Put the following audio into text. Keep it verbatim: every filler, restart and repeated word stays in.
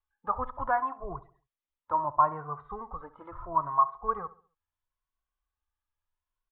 Да хоть куда-нибудь. Тома полезла в сумку за телефоном, а вскоре